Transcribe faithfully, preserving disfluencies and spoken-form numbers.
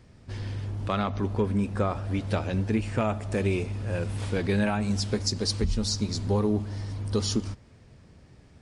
Pana plukovníka Víta Hendricha, který v Generální inspekci bezpečnostních sborů dosud